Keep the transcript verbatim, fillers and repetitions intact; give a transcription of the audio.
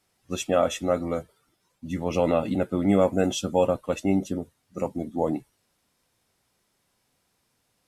zaśmiała się nagle dziwożona i napełniła wnętrze wora klaśnięciem drobnych dłoni.